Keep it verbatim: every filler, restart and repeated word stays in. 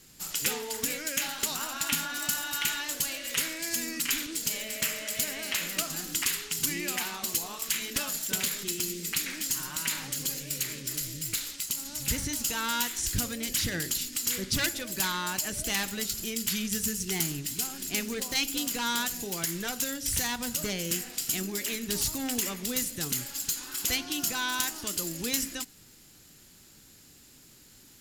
This is God's covenant church, the church of God established in Jesus' name. And we're thanking God for another Sabbath day, and we're in the school of wisdom. Thanking God for the wisdom